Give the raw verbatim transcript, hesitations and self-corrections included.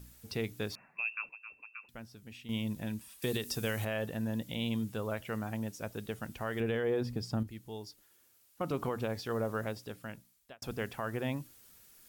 take this expensive machine and fit it to their head and then aim the electromagnets at the different targeted areas, because some people's frontal cortex or whatever has different, that's what they're targeting.